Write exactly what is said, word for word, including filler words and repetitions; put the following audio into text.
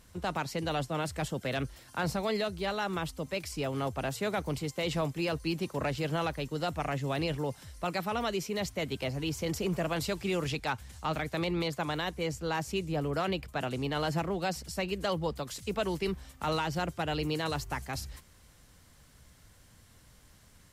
trenta per cent de les dones que superen. En segon lloc hi ha la mastopèxia, una operació que consisteix a omplir el pit i corregir-ne la caiguda per rejovenir-lo. Pel que fa a la medicina estètica, és a dir, sense intervenció quirúrgica, el tractament més demanat és l'àcid hialurònic per eliminar les arrugues, seguit del bòtox i, per últim, el làser per eliminar les taques.